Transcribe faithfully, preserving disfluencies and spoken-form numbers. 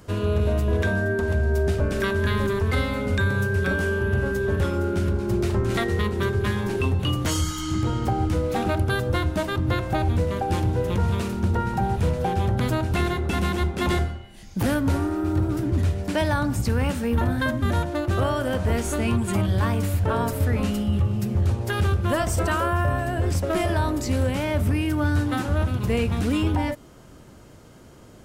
To everyone, oh, the best things in life are free. The stars belong to everyone, they gleam every